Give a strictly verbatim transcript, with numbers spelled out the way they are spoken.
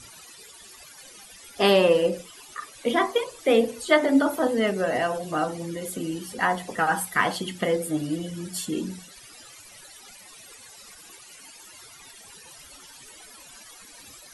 É, eu já tentei. Você já tentou fazer algum, algum desses. Ah, tipo aquelas caixas de presente?